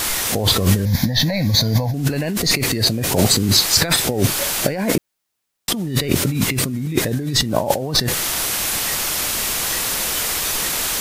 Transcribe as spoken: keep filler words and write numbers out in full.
forsker ved Nationalmuseet, hvor hun blandt andet beskæftiger sig med fortidens skriftsprog. Og jeg har i studiet i dag, fordi det for nylig er lykkedes hende at oversætte